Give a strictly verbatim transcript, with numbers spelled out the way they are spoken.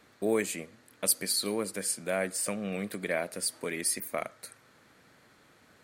Hoje, as pessoas da cidade são muito gratas por esse fato.